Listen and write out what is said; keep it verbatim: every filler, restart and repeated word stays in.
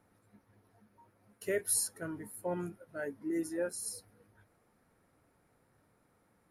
Capes can be formed by glaciers.